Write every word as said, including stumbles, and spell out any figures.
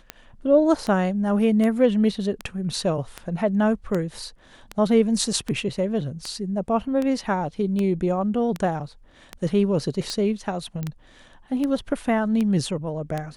But all the same, though he never admitted it to himself, and had no proofs, not even suspicious evidence, in the bottom of his heart he knew beyond all doubt that he was a deceived husband, and he was profoundly miserable about